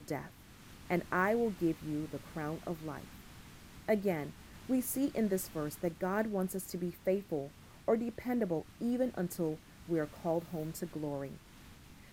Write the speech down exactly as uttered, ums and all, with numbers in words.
death, and I will give you the crown of life. Again, we see in this verse that God wants us to be faithful or dependable even until we are called home to glory.